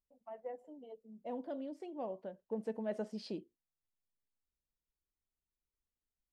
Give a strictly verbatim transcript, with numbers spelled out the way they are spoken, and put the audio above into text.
Mas é assim mesmo. É um caminho sem volta quando você começa a assistir.